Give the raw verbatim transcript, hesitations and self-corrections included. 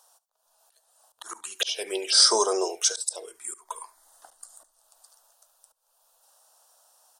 Drugi krzemień szurnął przez całe biurko.